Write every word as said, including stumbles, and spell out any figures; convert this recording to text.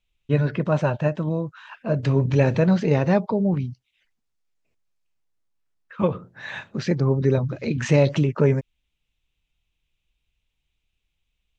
ये ना उसके पास आता है तो वो अ, धूप दिलाता है ना उसे, याद है आपको मूवी? तो उसे धूप दिलाऊंगा, एग्जैक्टली exactly, कोई